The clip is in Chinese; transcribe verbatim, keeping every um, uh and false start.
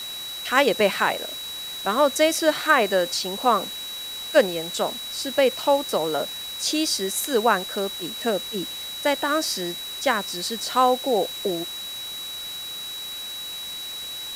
他也被害了。然后这次害的情况更严重，是被偷走了七十四万颗比特币，在当时价值是超过五